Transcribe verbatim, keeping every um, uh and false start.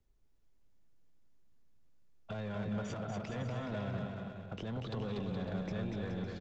ايوه، بس هتلاقي بقى، هتلاقي مختلط، هتلاقي